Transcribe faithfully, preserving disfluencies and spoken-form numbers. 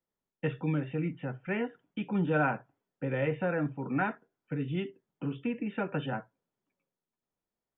Es comercialitza fresc i congelat, per a ésser enfornat, fregit, rostit i saltejat.